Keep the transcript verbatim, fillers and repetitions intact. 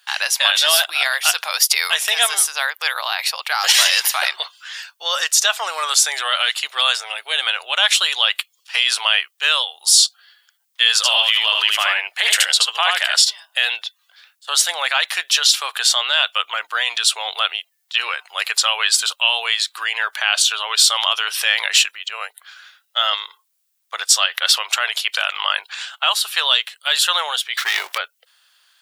Not as yeah, much no, as I, we are I, supposed to, I think I'm, this is our literal actual job, but it's fine. Well, it's definitely one of those things where I keep realizing, like, wait a minute, what actually, like, pays my bills is it's all of you lovely, fine patrons of the podcast. Yeah. And so I was thinking, like, I could just focus on that, but my brain just won't let me do it. Like, it's always, there's always greener pastures, there's always some other thing I should be doing. Um, but it's like, so I'm trying to keep that in mind. I also feel like, I certainly want to speak for you, but